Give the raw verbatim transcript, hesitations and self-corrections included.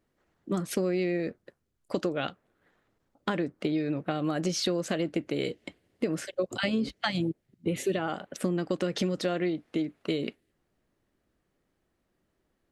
まあ、そういうことがあるっていうのが、まあ、実証されてて、でもそれをアインシュタインですら、そんなことは気持ち悪いって言って、